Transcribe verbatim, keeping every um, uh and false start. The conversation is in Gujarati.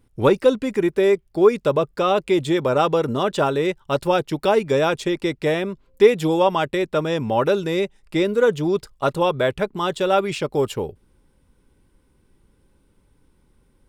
વૈકલ્પિક રીતે, કોઈ તબક્કા કે જે બરાબર ન ચાલે અથવા ચૂકાઈ ગયા છે કે કેમ તે જોવા માટે તમે મૉડલને કેન્દ્ર જૂથ અથવા બેઠકમાં ચલાવી શકો છો.